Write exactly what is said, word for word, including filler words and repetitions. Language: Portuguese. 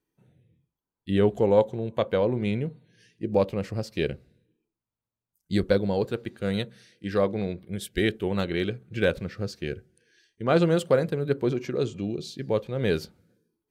E eu coloco num papel alumínio e boto na churrasqueira. E eu pego uma outra picanha e jogo num, num espeto ou na grelha direto na churrasqueira. E mais ou menos quarenta minutos depois eu tiro as duas e boto na mesa.